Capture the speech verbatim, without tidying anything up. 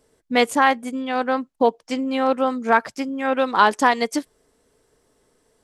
Metal dinliyorum, pop dinliyorum, rock dinliyorum, alternatif